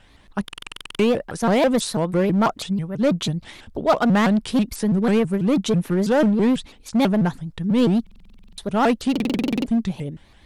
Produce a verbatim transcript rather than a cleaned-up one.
I feel as I ever saw very much in your religion, but what a man keeps in the way of religion for his own use is never nothing to me. It's what I keep to him.